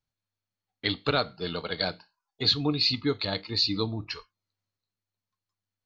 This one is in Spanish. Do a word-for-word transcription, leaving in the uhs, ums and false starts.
El Prat de Llobregat es un municipio que ha crecido mucho.